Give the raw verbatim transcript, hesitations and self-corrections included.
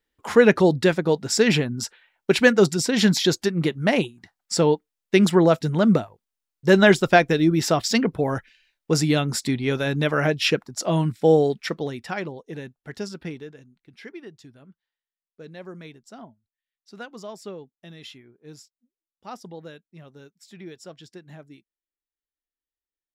critical, difficult decisions, which meant those decisions just didn't get made. So things were left in limbo. Then there's the fact that Ubisoft Singapore was a young studio that had never had shipped its own full triple A title. It had participated and contributed to them, but never made its own. So that was also an issue. It's possible that, you know, the studio itself just didn't have the